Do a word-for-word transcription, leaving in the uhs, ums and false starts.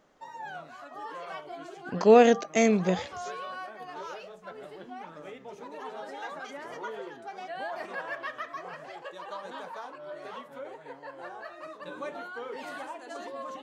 Город Эмбер.